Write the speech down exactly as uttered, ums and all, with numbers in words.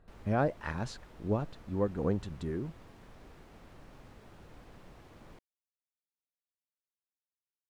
May I ask what you are going to do?